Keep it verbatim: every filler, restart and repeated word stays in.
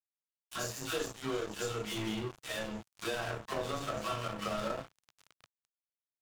I assisted you with just a baby, and then I have problems I find my brother.